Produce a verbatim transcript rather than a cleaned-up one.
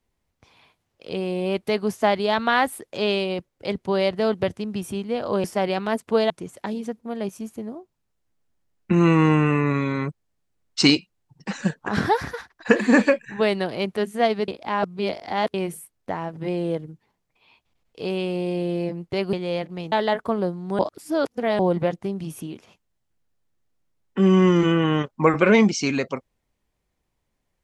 Eh, ¿te gustaría más eh, el poder de volverte invisible o te gustaría más poder antes? Ay, esa tú me la hiciste, ¿no? Mm, sí. Bueno, entonces ahí ve- a ver, a esta, a ver. Eh, te gustaría leer mentes, hablar con los muertos o volverte invisible. Mm, volverme invisible, porque